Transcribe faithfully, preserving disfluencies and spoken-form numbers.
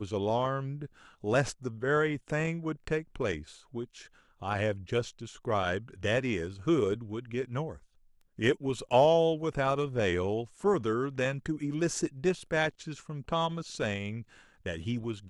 was alarmed lest the very thing would take place which I have just described, that is, Hood would get north. It was all without avail, further than to elicit dispatches from Thomas saying that he was